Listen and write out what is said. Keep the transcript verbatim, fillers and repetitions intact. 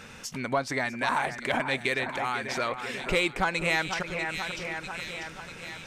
once again not gonna get it done. So Cade Cunningham.